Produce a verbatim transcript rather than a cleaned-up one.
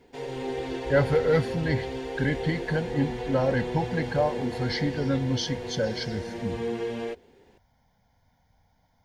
Er veröffentlicht Kritiken in La Repubblica und verschiedenen Musikzeitschriften.